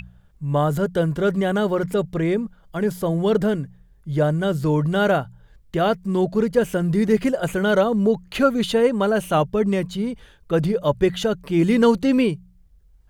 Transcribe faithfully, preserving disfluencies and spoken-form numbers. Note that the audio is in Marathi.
माझं तंत्रज्ञानावरचं प्रेम आणि संवर्धन यांना जोडणारा, त्यात नोकरीच्या संधीदेखील असणारा मुख्य विषय मला सापडण्याची कधी अपेक्षा केली नव्हती मी.